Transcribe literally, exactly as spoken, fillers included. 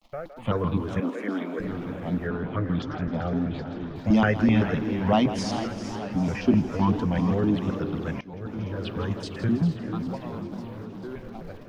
fellow who was interfering with Hungary, Hungary's values. The idea that rights, you know, shouldn't belong to minorities, but that the majority has rights too.